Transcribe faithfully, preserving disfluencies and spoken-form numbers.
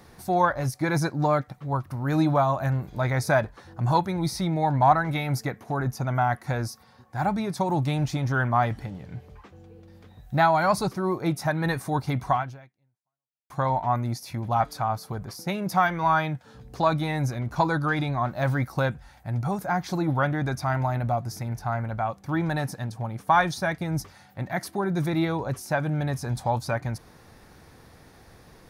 four, as good as it looked, worked really well. And like I said, I'm hoping we see more modern games get ported to the Mac, because that'll be a total game changer in my opinion. Now, I also threw a ten minute four K project Pro on these two laptops with the same timeline, plugins, and color grading on every clip, and both actually rendered the timeline about the same time in about three minutes and twenty-five seconds, and exported the video at seven minutes and twelve seconds.